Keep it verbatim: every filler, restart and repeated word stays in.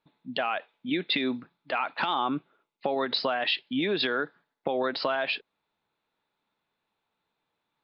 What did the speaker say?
dot youtube dot com forward slash user forward slash